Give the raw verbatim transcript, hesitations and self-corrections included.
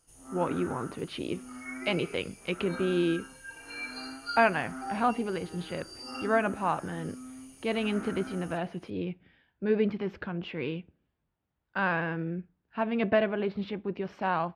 what you want to achieve. Anything. It could be, I don't know, a healthy relationship, your own apartment, getting into this university, moving to this country, um, having a better relationship with yourself,